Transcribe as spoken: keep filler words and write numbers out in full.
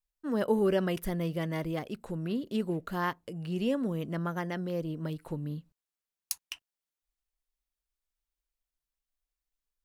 Mwe ũhũre maita na igana rĩa ikũmi igũka ngiri ĩmwe na magana merĩ ma ikũmi.